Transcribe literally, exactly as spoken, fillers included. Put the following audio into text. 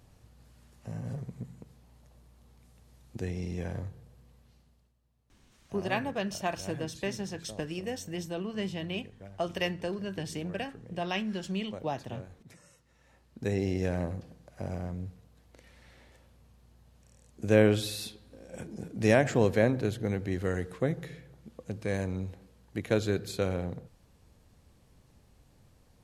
Um, the, uh, Podran avançar-se despeses expedides des de l'u de gener al trenta-u de desembre de l'any dos mil quatre. The, uh, um, there's, the actual event is going to be very quick, but then because it's uh,